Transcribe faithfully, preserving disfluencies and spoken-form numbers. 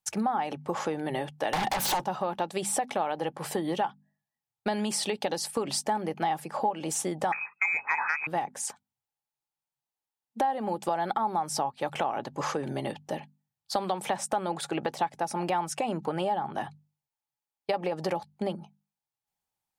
mile på sju minuter efter att ha hört att vissa klarade det på fyra, men misslyckades fullständigt när jag fick håll i sidan vägs. Däremot var det en annan sak jag klarade på sju minuter, som de flesta nog skulle betrakta som ganska imponerande. Jag blev drottning.